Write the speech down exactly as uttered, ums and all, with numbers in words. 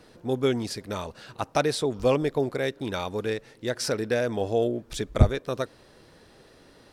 mobilní signál. A tady jsou velmi konkrétní návody, jak se lidé mohou připravit na tak